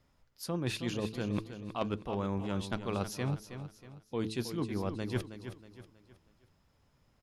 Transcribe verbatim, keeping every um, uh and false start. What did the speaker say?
Co myślisz o tym, aby Połę wziąć na kolację? Ojciec lubi ładne dziewczyny.